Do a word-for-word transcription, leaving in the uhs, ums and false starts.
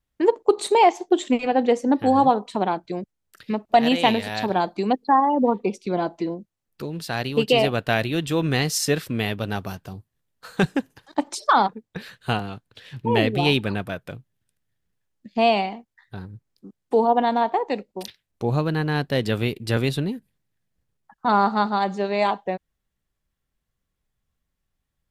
मतलब कुछ में ऐसा कुछ नहीं, मतलब जैसे मैं हाँ पोहा हाँ। बहुत अच्छा बनाती हूँ, मैं पनीर अरे सैंडविच अच्छा यार, बनाती हूँ, मैं चाय बहुत टेस्टी बनाती हूँ। तुम सारी वो ठीक है। चीजें बता रही हो जो मैं सिर्फ मैं बना पाता हूँ। अच्छा। हाँ, अरे मैं भी यही वाह। बना पाता हूँ। है। हाँ, पोहा बनाना आता है तेरे को? पोहा बनाना आता है। जवे जवे सुने? हाँ हाँ हाँ, जवे आते हैं।